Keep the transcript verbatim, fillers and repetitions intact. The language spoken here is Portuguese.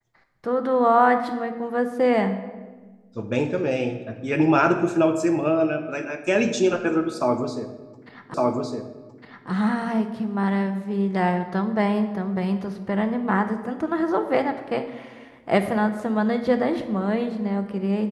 Tudo ótimo e com você? Tô bem também. Aqui animado pro final de semana, pra- aquela itinha na Pedra do Sal, e você? Salve você. Ai, que maravilha! Eu também, também, tô super animada, tentando resolver, né? Porque é final de semana, é Dia das Mães, né? Eu queria ir